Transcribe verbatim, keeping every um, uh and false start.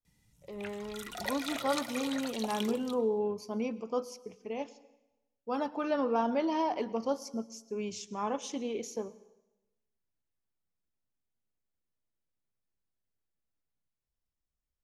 آآ جوزي طالب منّي إني أعمل له صينية بطاطس بالفراخ، وأنا كل ما باعملها البطاطس ما بتستويش، ما أعرفش ليه، إيه السبب؟